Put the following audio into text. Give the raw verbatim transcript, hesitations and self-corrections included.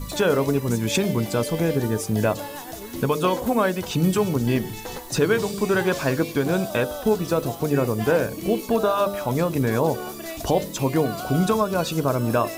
청취자 여러분이 보내주신 문자 소개해드리겠습니다. 네, 먼저 콩 아이디 김종무님. 재외 농부들에게 발급되는 에프오 비자 덕분이라던데 꽃보다 병역이네요. 법 적용 공정하게 하시기 바랍니다.